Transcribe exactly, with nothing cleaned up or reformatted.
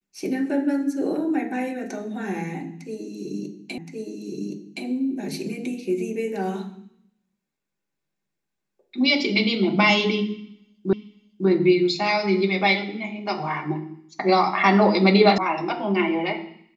Chị đang phân vân giữa máy bay và tàu hỏa thì em thì em bảo chị nên đi cái gì bây giờ? Em nghĩ là chị nên đi máy bay đi, bởi, bởi vì dù sao thì đi máy bay nó cũng nhanh hơn tàu hỏa mà. Sài Gòn Hà Nội mà đi vào Sài Gòn là mất một ngày rồi đấy.